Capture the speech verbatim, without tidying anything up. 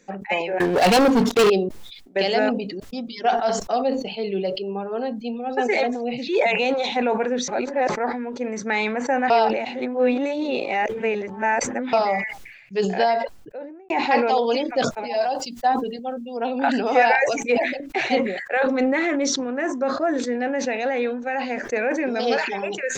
ايوه واغاني تتفهم، كلام بالظبط. بتقوليه بيرقص اه بس حلو، لكن مروان دي معظم بصي كلامها وحش في خالص. اغاني حلوه برضه، مش هقول لك افراح ممكن نسمعي مثلا اه احلى احلموا لي الفيلت مع اسلام اه حداد. بالظبط. اغنيه حلوه حتى اغنية لطيفه بصراحه. اختياراتي بتاعته دي برضو رغم ان هو اختياراتي دي وصفها بس حلوة. رغم انها مش مناسبه خالص ان انا شغالها يوم فرح يا اختياراتي ومدمره ماشي حياتي، بس